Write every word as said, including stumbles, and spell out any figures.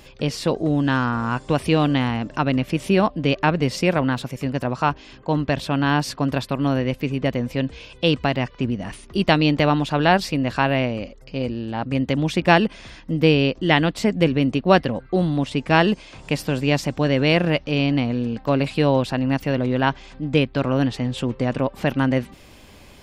Es una actuación eh, a beneficio de A B de Sierra, una asociación que trabaja con personas con trastorno de déficit de atención e hiperactividad. Y también te vamos a hablar, sin dejar eh, el ambiente musical, de La Noche del veinticuatro, un musical que estos días se puede ver en el Colegio San Ignacio de Loyola de Torrelodones, en su Teatro Fernández